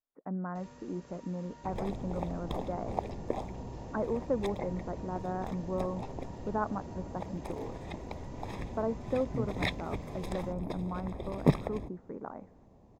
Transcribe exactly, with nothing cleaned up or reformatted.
and managed to eat it nearly every single meal of the day. I also wore things like leather and wool without much of a second thought, but I still thought of myself as living a mindful and cruelty-free life.